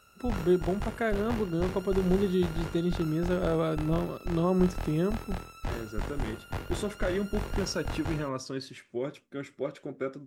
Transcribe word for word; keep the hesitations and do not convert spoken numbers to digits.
Pô, bom pra caramba, ganhou a Copa do Mundo de, de tênis de mesa não, não há muito tempo. É, exatamente. Eu só ficaria um pouco pensativo em relação a esse esporte, porque é um esporte completo,